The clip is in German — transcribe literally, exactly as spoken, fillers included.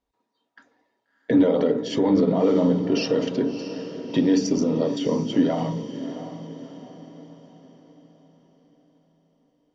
In der Redaktion sind alle damit beschäftigt, die nächste Sensation zu jagen.